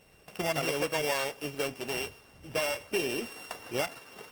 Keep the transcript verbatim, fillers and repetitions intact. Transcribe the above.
So one here we're going to want is going to be dot P. Yeah.